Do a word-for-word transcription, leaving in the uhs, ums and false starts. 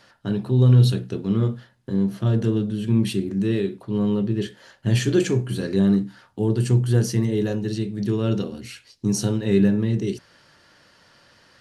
Hani kullanıyorsak da bunu e, faydalı, düzgün bir şekilde kullanılabilir. Yani şu da çok güzel. Yani orada çok güzel seni eğlendirecek videolar da var. İnsanın eğlenmeye de